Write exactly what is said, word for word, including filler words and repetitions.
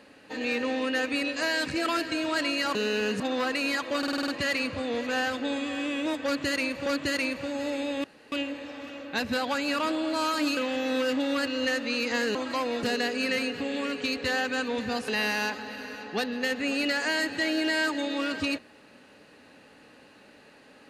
يؤمنون بالآخرة وليقترفوا ما هم مقترفون أفغير الله وهو الذي أنزل إليكم الكتاب مفصلا والذين آتيناهم الكتاب